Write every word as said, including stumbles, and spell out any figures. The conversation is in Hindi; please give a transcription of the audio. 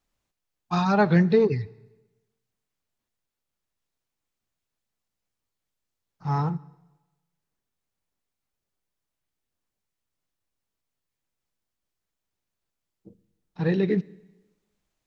बारह घंटे। हाँ। अरे लेकिन